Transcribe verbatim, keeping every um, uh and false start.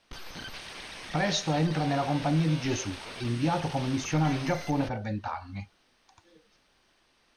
Presto entra nella Compagnia di Gesù, e inviato come missionario in Giappone per vent'anni.